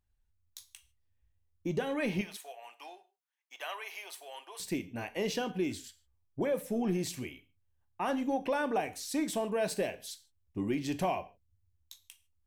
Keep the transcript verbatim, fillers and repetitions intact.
Idanre Hills for Ondo Idanre Hills for Ondo State na ancient place wey full history, and you go climb like six hundred steps to reach the top.